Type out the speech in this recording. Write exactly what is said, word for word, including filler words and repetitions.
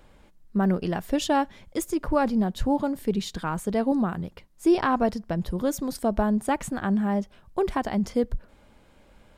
Manuela Fischer ist die Koordinatorin für die Straße der Romanik. Sie arbeitet beim Tourismusverband Sachsen-Anhalt und hat einen Tipp,